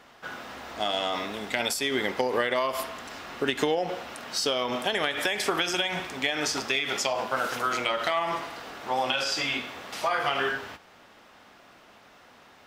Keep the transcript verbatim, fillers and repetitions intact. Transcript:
Um, you can kind of see we can pull it right off. Pretty cool. So anyway, thanks for visiting. Again, this is Dave at solvent printer conversion dot com. Roland S C five hundred.